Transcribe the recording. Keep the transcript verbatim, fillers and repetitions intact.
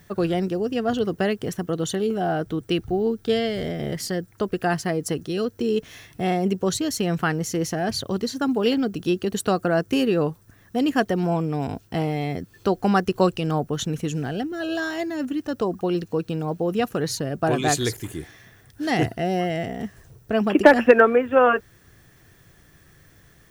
Κογιάννη, και εγώ διαβάζω εδώ πέρα και στα πρωτοσέλιδα του τύπου και σε τοπικά sites εκεί ότι ε, εντυπωσίασε η εμφάνισή σας, ότι ήσασταν πολύ ενωτικοί και ότι στο ακροατήριο δεν είχατε μόνο ε, το κομματικό κοινό όπως συνηθίζουν να λέμε, αλλά ένα ευρύτατο πολιτικό κοινό από διάφορες ε, παρατάξεις. Πολύ συλλεκτική. Ναι, ε, πραγματικά. Κοιτάξτε, νομίζω